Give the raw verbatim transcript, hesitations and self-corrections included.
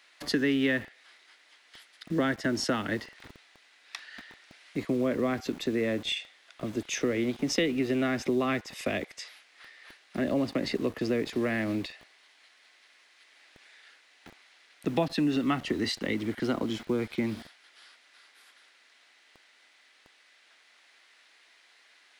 to the uh, right hand side, you can work right up to the edge of the tree, and you can see it gives a nice light effect, and it almost makes it look as though it's round. The bottom doesn't matter at this stage because that'll just work in